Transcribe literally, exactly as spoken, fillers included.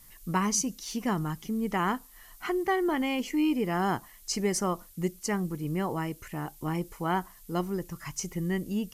맛이 기가 막힙니다. 한 달 만에 휴일이라 집에서 늦장 부리며 와이프라, 와이프와 러브레터 같이 듣는 이